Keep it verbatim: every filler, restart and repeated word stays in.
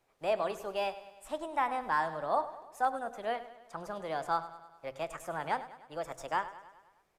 내 머릿속에 새긴다는 마음으로 서브노트를 정성 들여서 이렇게 작성하면 이거 자체가